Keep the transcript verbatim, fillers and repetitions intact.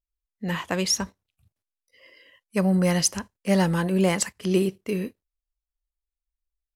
nähtävissä. Ja mun mielestä elämään yleensäkin liittyy